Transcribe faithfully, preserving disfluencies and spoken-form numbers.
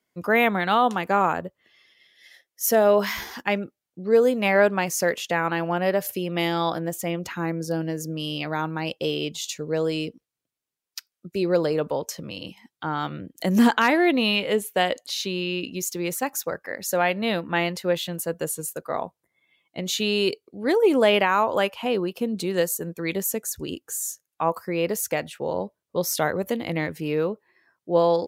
grammar and oh my God. So I really narrowed my search down. I wanted a female in the same time zone as me, around my age, to really be relatable to me. Um, and the irony is that she used to be a sex worker. So I knew, my intuition said, this is the girl. And she really laid out like, hey, we can do this in three to six weeks. I'll create a schedule. We'll start with an interview. We'll